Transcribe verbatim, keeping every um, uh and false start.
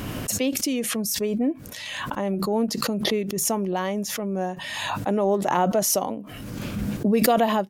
Speak to you from Sweden. I am going to conclude with some lines from a, an old ABBA song. We gotta have